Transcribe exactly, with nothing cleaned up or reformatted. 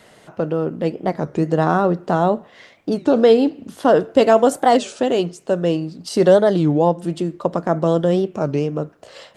no- na, na catedral e tal. E também fa- pegar umas praias diferentes também, tirando ali o óbvio de Copacabana e Ipanema.